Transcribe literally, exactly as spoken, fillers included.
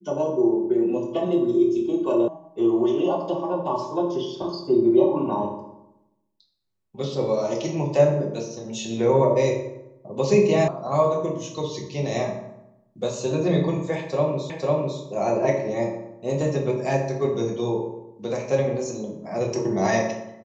انت برضه ب- مهتم بالاتيكيت ولا لأ؟ وايه اكتر حاجه بتعصبك في الشخص اللي بياكل معاك؟ بص هو اكيد مهتم، بس مش اللي هو ايه، بسيط يعني. انا اقعد اكل بشوكه وسكينه يعني، بس لازم يكون في احترام لص- احترام لص- على الاكل يعني. يعني انت تبقى قاعد تاكل بهدوء، بتحترم الناس اللي قاعده بتاكل معاك.